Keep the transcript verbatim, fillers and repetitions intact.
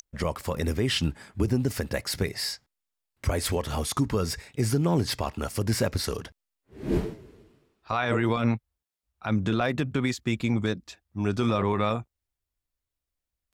rock for innovation within the fintech space. PricewaterhouseCoopers is the knowledge partner for this episode. Hi everyone. I'm delighted to be speaking with Mridul Arora.